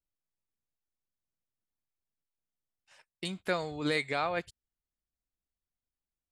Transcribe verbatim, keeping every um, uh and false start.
Então, o legal é